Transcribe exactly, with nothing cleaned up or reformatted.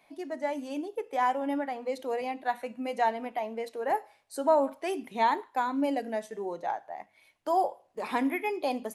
की बजाय ये नहीं कि तैयार होने में टाइम वेस्ट हो रहा है या ट्रैफिक में जाने में टाइम वेस्ट हो रहा है, सुबह उठते ही ध्यान काम में लगना शुरू हो जाता है। तो हंड्रेड एंड टेन